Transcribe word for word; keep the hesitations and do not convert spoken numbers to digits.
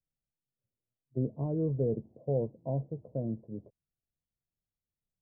The Ayurvedic pulse also claims to deter